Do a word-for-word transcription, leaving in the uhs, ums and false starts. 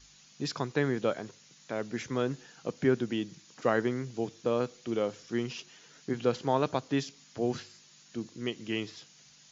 This content with the establishment appeared to be driving voters to the fringe, with the smaller parties poised to make gains.